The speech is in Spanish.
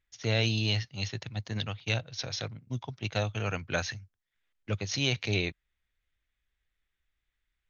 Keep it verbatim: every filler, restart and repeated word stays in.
esté ahí es- en este tema de tecnología, o sea, va a ser muy complicado que lo reemplacen. Lo que sí es que